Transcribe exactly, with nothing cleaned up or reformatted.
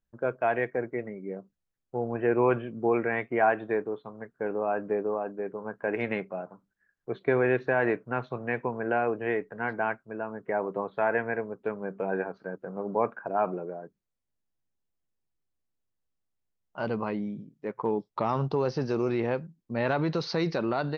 उनका कार्य करके नहीं गया। वो मुझे रोज बोल रहे हैं कि आज दे दो, सबमिट कर दो, आज दे दो, आज दे दो, मैं कर ही नहीं पा रहा हूँ। उसके वजह से आज इतना सुनने को मिला, मुझे इतना डांट मिला, मैं क्या बताऊँ। सारे मेरे मित्र में तो आज हंस रहे थे, मेरे को बहुत खराब लगा आज। अरे भाई देखो, काम तो वैसे जरूरी है। मेरा भी तो सही चल रहा है,